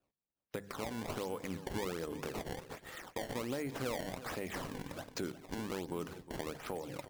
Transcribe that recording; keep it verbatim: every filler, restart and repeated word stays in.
The Commodore Imperial Report, of a later occasion to Inglewood, California.